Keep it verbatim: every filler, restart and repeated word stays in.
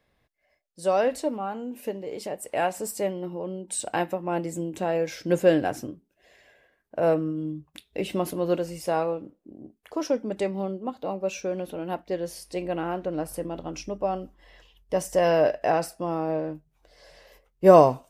sollte man, finde ich, als erstes den Hund einfach mal in diesem Teil schnüffeln lassen. Ähm, ich mache es immer so, dass ich sage, kuschelt mit dem Hund, macht irgendwas Schönes und dann habt ihr das Ding in der Hand und lasst den mal dran schnuppern, dass der erstmal, ja,